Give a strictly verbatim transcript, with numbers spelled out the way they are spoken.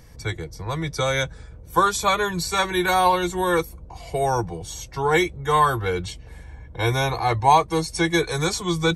tickets. And let me tell you, first one hundred seventy dollars worth, horrible, straight garbage. And then I bought this ticket, and this was the